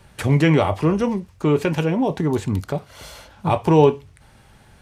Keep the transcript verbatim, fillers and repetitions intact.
경쟁력 앞으로는 좀 그 센터장님은 어떻게 보십니까? 음. 앞으로